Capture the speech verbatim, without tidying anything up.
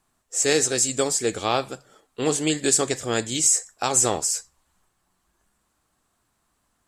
seize résidence Les Graves, onze mille deux cent quatre-vingt-dix Arzens